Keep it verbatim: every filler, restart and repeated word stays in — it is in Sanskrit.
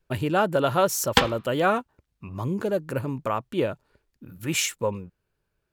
महिलादलः सफलतया मङ्गलग्रहं प्राप्य विश्वं